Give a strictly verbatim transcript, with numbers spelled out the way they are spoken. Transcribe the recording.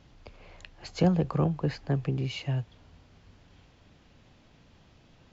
сделай громкость на пятьдесят